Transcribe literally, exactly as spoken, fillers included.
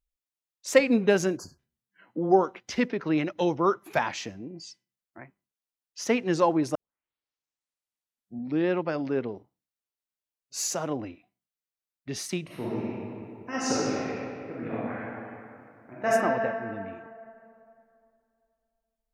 Satan doesn't work typically in overt fashions, right? Satan is always like little by little, subtly, deceitfully. That's okay. It'll be all right. That's not what that really means.